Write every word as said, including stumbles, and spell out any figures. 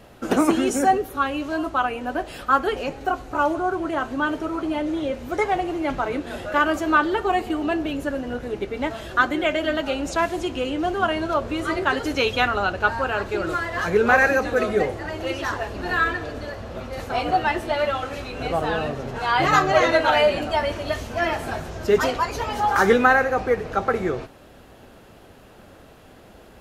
Season five എന്ന് പറയുന്നത് അത് എത്ര പ്രൗഡോടുകൂടി അഭിമാനത്തോടുകൂടി ഞാൻ ഇനി എവിടെ വേണമെങ്കിലും ഞാൻ പറയും. കാരണം വെച്ചാൽ നല്ല കുറെ ഹ്യൂമൻ ബീങ്സിനെ നിങ്ങൾക്ക് കിട്ടി. പിന്നെ അതിന്റെ ഇടയിലുള്ള ഗെയിം സ്ട്രാറ്റജി ഗെയിം എന്ന് പറയുന്നത് ഒബ്വിയസ്ലി കളിച്ച് ജയിക്കാനുള്ളതാണ്. കപ്പ് ഒരാൾക്കേ ഉള്ളൂ. എന്റെ മനസ്സിലായി ഓൾറെഡി വിന്നേഴ്സ് ആണ്. ഞാൻ അങ്ങനെ പറയാൻ എനിക്കറിയത്തില്ല. ചേച്ചി അഖിൽമാരാർ കപ്പ് കപ്പടിക്കുമോ?